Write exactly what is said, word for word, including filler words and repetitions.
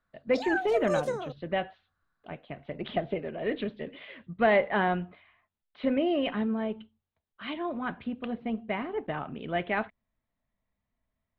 They can say they're not interested. That's, I can't say, they can't say they're not interested. But um, to me, I'm like, I don't want people to think bad about me. Like after